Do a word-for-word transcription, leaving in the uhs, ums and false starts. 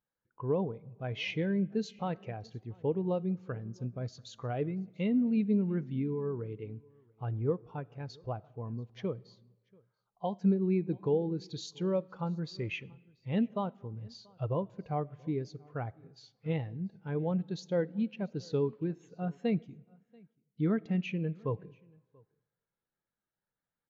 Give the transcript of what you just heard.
growing by sharing this podcast with your photo-loving friends and by subscribing and leaving a review or a rating on your podcast platform of choice. Ultimately, the goal is to stir up conversation and thoughtfulness about photography as a practice, and I wanted to start each episode with a thank you. Your attention and focus.